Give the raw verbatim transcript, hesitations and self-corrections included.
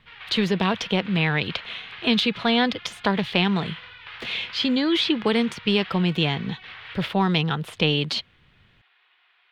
She was about to get married, and she planned to start a family. She knew she wouldn't be a comédienne, performing on stage.